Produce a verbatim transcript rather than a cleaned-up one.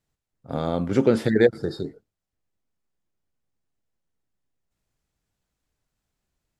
아, 무조건 세 대, 셋이.